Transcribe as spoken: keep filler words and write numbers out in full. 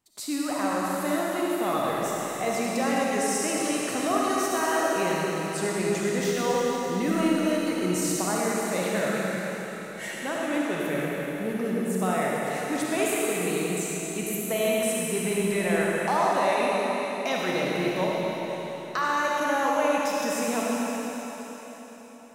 To our founding fathers, as you dine at the stately colonial-style inn, serving traditional New England-inspired fare. Not New England fare, New England-inspired, which basically means it's Thanksgiving dinner all day, every day, people. I cannot wait to see how